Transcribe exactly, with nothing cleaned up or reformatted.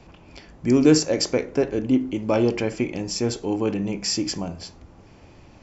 builders expect A dip in buyer traffic and sales over the next six months